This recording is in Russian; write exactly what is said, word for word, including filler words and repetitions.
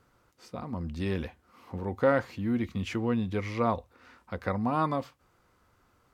В самом деле, в руках Юрик ничего не держал, а карманов